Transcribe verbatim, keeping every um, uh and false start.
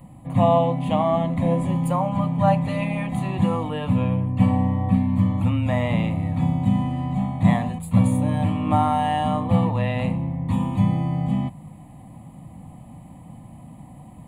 Call John, cause it don't look like they're here to deliver the mail, and it's less than a mile away.